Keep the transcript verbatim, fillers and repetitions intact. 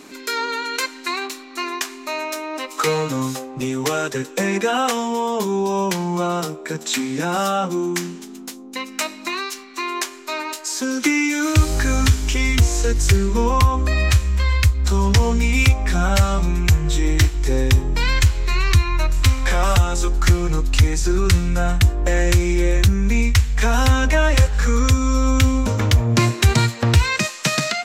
この庭で笑顔を分かち合う過ぎゆく季節を共に感じて家族の絆永遠に輝く